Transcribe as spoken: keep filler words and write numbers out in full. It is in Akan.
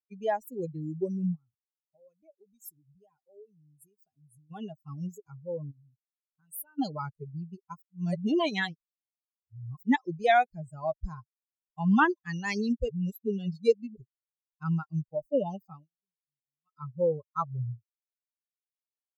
bibi ase wɔ dawubo no mu a ɔwɔ dɛ obi so obi a ɔwɔ nyinzie fa nzi wɔn na fa nzi ahoro no ansa na waka bibi afuma no na yan na obiara kaza opa ɔman anan mpa musu no ndie bibi ama nkɔfo wɔn fa ahoro abɔ